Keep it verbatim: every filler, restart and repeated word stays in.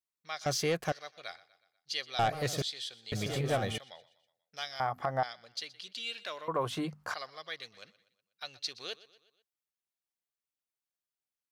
माखासे थाग्राफोरा जेब्ला एसोसिएशननि मिटिं जानाय समाव नाङा फाङा मोनसे गिदिर दावराव दावसि खालामला बायदोंमोन आं जोबोद